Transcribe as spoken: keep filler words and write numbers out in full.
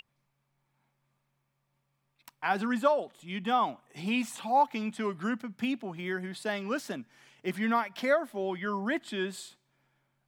As a result, you don't. He's talking to a group of people here who's saying, listen, if you're not careful, your riches